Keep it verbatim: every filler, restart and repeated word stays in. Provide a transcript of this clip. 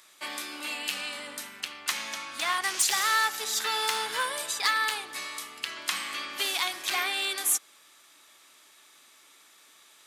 In mir, ja, dann schlaf ich ruhig ein, wie ein kleines